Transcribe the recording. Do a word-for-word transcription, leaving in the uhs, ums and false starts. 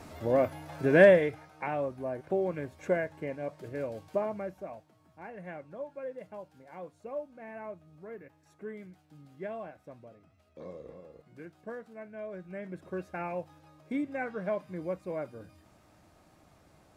Well, today I was like pulling this trash can up the hill by myself. I didn't have nobody to help me. I was so mad I was ready to scream and yell at somebody. Uh, this person I know, his name is Chris Howell. He never helped me whatsoever.